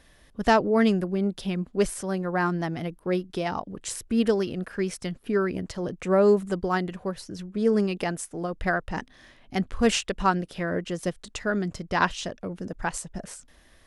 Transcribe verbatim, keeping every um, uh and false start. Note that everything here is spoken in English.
Without warning, the wind came whistling around them in a great gale, which speedily increased in fury until it drove the blinded horses reeling against the low parapet and pushed upon the carriage as if determined to dash it over the precipice.